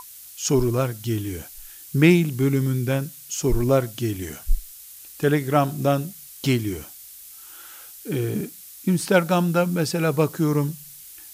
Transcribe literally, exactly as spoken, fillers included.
sorular geliyor. Mail bölümünden sorular geliyor. Telegram'dan geliyor. Ee, Instagram'da mesela bakıyorum,